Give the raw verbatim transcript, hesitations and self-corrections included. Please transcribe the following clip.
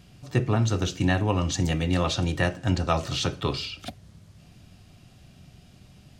Té plans de destinar-ho a l'ensenyament i a la sanitat, entre d'altres sectors.